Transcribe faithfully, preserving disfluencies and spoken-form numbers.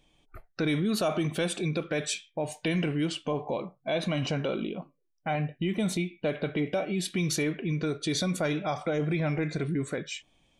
The reviews are being fetched in the patch of ten reviews per call, as mentioned earlier. And you can see that the data is being saved in the JSON file after every hundredth review fetch.